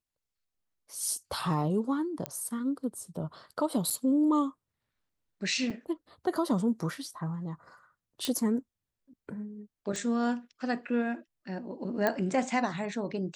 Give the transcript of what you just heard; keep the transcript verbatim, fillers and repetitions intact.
台湾的三个字的高晓松吗？不是，但但高晓松不是台湾的呀。之前，嗯，我说他的歌儿，呃，我我我要你再猜吧，还是说我给你